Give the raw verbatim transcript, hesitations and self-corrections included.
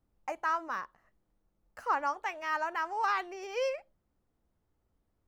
ไอ้ตั้มอ่ะขอน้องแต่งงานแล้วนะเมื่อวานนี้